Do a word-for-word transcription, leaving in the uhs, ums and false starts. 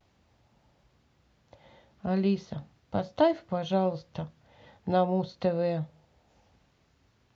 алиса поставь пожалуйста на муз тв